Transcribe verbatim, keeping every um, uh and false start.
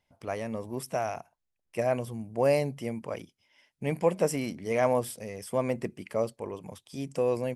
Playa, nos gusta quedarnos un buen tiempo ahí. No importa si llegamos, eh, sumamente picados por los mosquitos, no